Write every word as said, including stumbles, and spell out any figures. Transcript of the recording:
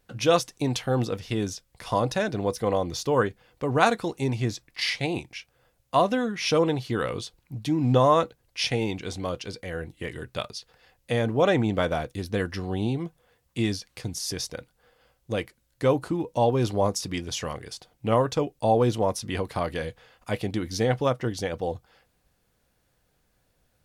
just in terms of his content and what's going on in the story, but radical in his change. Other shonen heroes do not change as much as Eren Yeager does. And what I mean by that is their dream is consistent. Like, Goku always wants to be the strongest. Naruto always wants to be Hokage. I can do example after example.